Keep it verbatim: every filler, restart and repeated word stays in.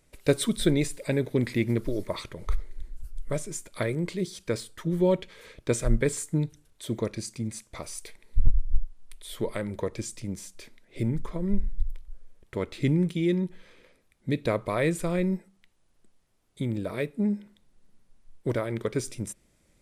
Dazu zunächst eine grundlegende Beobachtung. Was ist eigentlich das Tu-Wort, das am besten zu Gottesdienst passt? Zu einem Gottesdienst hinkommen, dorthin gehen, mit dabei sein, ihn leiten oder einen Gottesdienst